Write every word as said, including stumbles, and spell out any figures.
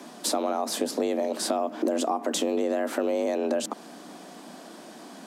someone else who's leaving. So there's opportunity there for me, and there's